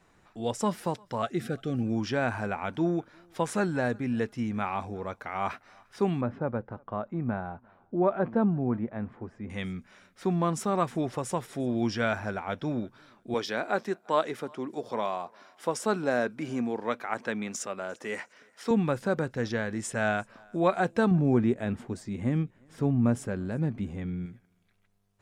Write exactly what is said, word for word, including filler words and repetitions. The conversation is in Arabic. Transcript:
وصفت طائفة وجاه العدو فصلى بالتي معه ركعة ثم ثبت قائما وأتموا لأنفسهم ثم انصرفوا فصفوا وجاه العدو. وجاءت الطائفة الأخرى فصلى بهم الركعة من صلاته ثم ثبت جالسا وأتموا لأنفسهم ثم سلم بهم.